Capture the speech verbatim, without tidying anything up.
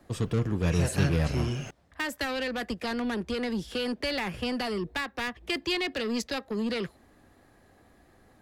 los otros lugares de guerra. Hasta ahora el Vaticano mantiene vigente la agenda del Papa, que tiene previsto acudir el